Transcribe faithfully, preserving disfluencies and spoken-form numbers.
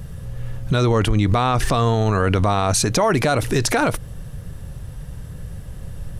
In other words, when you buy a phone or a device, it's already got a, it's got a